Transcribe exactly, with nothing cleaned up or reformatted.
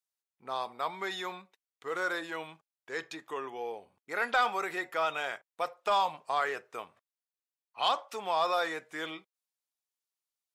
நாம் நம்மையும் பிறரையும் தேற்றிக்கொள்வோம். இரண்டாம் வருகைக்கான பத்தாம் ஆயத்தம். ஆத்தும ஆதாயத்தில்